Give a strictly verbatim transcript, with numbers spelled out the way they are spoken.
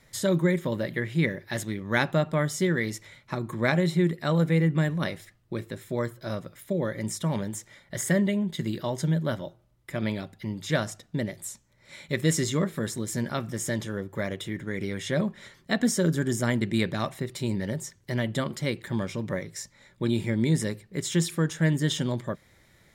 So grateful that you're here as we wrap up our series, How Gratitude Elevated My Life, with the fourth of four installments, Ascending to the Ultimate Level, coming up in just minutes. If this is your first listen of the Center of Gratitude radio show, episodes are designed to be about fifteen minutes, and I don't take commercial breaks. When you hear music, it's just for a transitional purpose.